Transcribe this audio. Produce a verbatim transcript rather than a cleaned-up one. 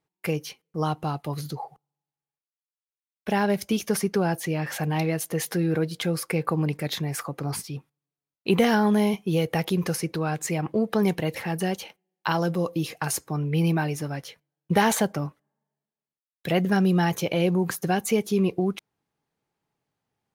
keď lápá po vzduchu. Práve v týchto situáciách sa najviac testujú rodičovské komunikačné schopnosti. Ideálne je takýmto situáciám úplne predchádzať alebo ich aspoň minimalizovať. Dá sa to. Pred vami máte e-book s dvadsiatimi úč-